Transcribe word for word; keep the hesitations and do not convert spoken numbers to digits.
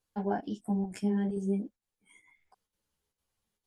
agua y como que me dice,